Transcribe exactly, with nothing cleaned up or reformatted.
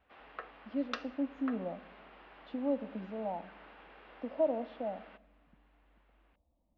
Я же пошутила. Чего это ты взяла? Ты хорошая.